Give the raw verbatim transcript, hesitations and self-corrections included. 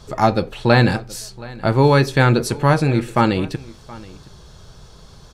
other planets, I've always found it surprisingly funny to